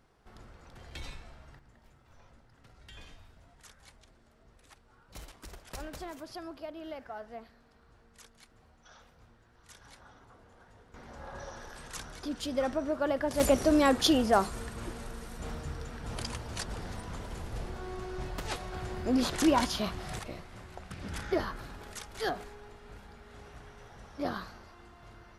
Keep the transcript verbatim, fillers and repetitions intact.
Ma non ce ne possiamo chiarire le cose. Ti ucciderò proprio con le cose che tu mi hai ucciso. Mi dispiace.